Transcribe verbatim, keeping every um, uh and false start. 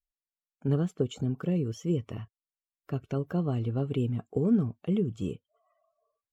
на восточном краю света, как толковали во время оно люди.